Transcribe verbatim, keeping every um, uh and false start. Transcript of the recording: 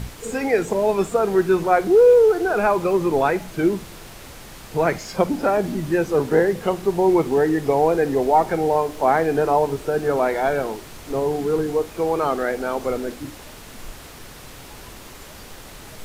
sing it, so all of a sudden we're just like, woo, isn't that how it goes in life too? Like sometimes you just are very comfortable with where you're going and you're walking along fine, and then all of a sudden you're like, I don't know really what's going on right now, but I'm going to keep